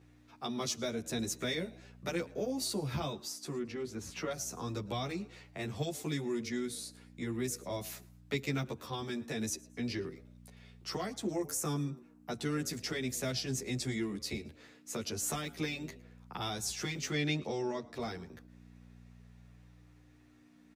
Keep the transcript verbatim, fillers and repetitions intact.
a much better tennis player, but it also helps to reduce the stress on the body and hopefully reduce your risk of picking up a common tennis injury. Try to work some alternative training sessions into your routine, such as cycling, uh, strength training, or rock climbing.